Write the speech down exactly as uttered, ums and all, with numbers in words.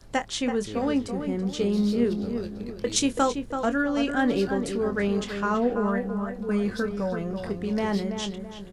That she was going to him, Jane knew, but she felt utterly unable to arrange how or in what way her going could be managed.